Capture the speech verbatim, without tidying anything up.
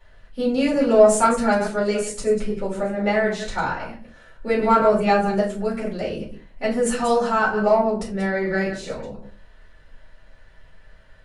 He knew the law sometimes released two people from the marriage tie, when one or the other lived wickedly, and his whole heart longed to marry Rachel.